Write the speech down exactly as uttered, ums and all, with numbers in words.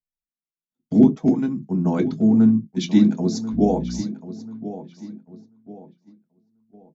Protonen und Neutronen bestehen aus Quarks.